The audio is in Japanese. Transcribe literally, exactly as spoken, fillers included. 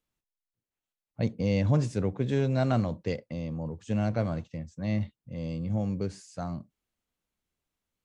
はい、えー、本日ろくじゅうななの手、えー、もうろくじゅうななかいまで来てるんですね。えー、日本物産、